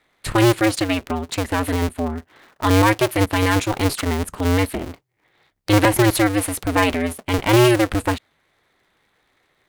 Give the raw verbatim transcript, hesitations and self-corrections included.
twenty-first of April, two thousand four, on markets and financial instruments called MiFID. Investment services providers and any other professional